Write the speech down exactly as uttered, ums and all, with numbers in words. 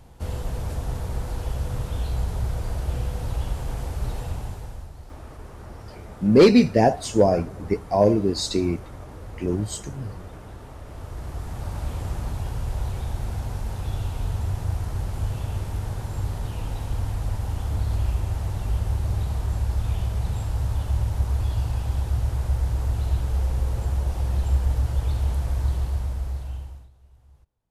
Maybe that's why they always stayed close to me.